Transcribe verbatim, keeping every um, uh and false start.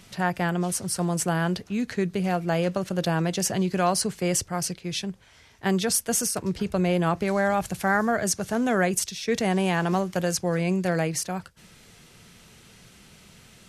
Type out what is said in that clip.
attack animals on someone's land, you could be held liable for the damages, and you could also face prosecution. And just this is something people may not be aware of. The farmer is within their rights to shoot any animal that is worrying their livestock.